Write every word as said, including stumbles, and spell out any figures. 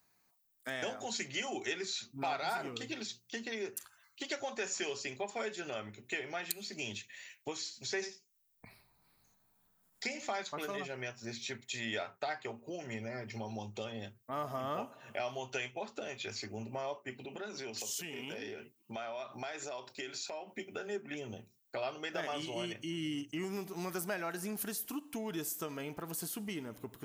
É. Não conseguiu? Eles pararam? O que que eles... Que que, que que aconteceu, assim? Qual foi a dinâmica? Porque imagina o seguinte, vocês... Quem faz Pode planejamento falar. desse tipo de ataque é o cume, né? De uma montanha. Uhum. É uma montanha importante, é o segundo maior pico do Brasil, só pra você ter ideia. Maior, mais alto que ele, só o Pico da Neblina, fica lá no meio é, da Amazônia. E, e, e uma das melhores infraestruturas também para você subir, né? Porque o Pico